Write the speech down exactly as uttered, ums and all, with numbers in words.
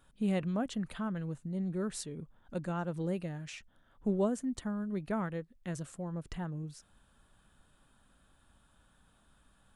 He had much in common with Ningirsu, a god of Lagash, who was in turn regarded as a form of Tammuz.